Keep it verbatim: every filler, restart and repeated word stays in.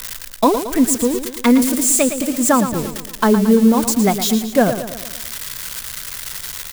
On principle and for the sake of example, I will not let you go.